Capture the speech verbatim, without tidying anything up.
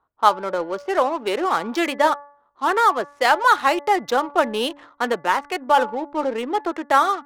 அவனோட உசரம் வெறும் அஞ்சடி தான். ஆனா அவன் செம்ம ஹைட்டா ஜம்ப் பண்ணி அந்த பாஸ்கெட் பால் ஹூப்போட ரிம்ம தொட்டுட்டான்.